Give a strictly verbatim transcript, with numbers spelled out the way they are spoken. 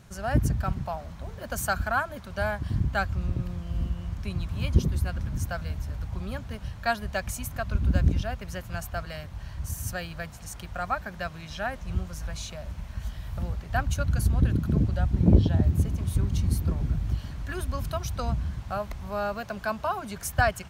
Называется компаунд. Это с охраной, туда так ты не въедешь, то есть надо предоставлять документы. Каждый таксист, который туда въезжает, обязательно оставляет свои водительские права, когда выезжает, ему возвращают. Вот. И там четко смотрят, кто куда приезжает. С этим все очень строго. Плюс был в том, что в, в этом компаунде, кстати,